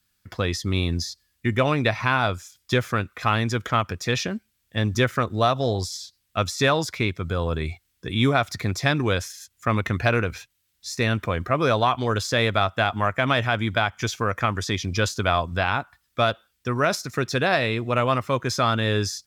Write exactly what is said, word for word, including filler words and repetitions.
place means you're going to have different kinds of competition and different levels of sales capability that you have to contend with from a competitive standpoint. Probably a lot more to say about that, Mark. I might have you back just for a conversation just about that. But the rest for today, what I want to focus on is